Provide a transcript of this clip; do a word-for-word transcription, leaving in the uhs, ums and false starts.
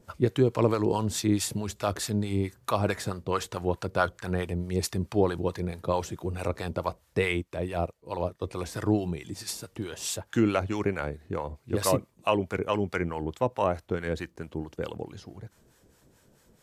Ja työpalvelu on siis muistaakseni kahdeksantoista vuotta täyttäneiden miesten puolivuotinen kausi, kun he rakentavat teitä ja ovat tällaisessa ruumiillisessa työssä. Kyllä, juuri näin, joo. Joka ja on sit... alun, perin, alun perin ollut vapaaehtoinen ja sitten tullut velvollisuuden.